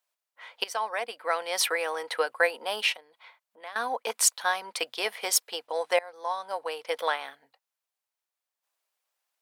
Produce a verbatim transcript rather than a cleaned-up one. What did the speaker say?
He's already grown Israel into a great nation. Now it's time to give his people their long-awaited land.